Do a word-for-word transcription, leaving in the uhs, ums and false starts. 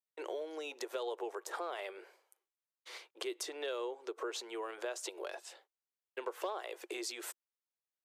can only develop over time. Get to know the person you are investing with. Number five is you